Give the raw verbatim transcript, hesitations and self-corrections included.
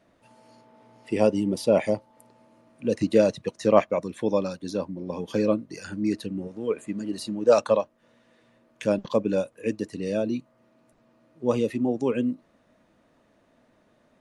في هذه المساحة التي جاءت باقتراح بعض الفضلاء جزاهم الله خيرا لأهمية الموضوع في مجلس مذاكرة كان قبل عدة ليالي، وهي في موضوع